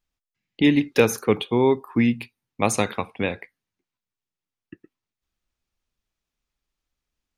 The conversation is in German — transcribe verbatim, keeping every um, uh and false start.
Hier liegt das Coteau Cuik Wasserkraftwerk.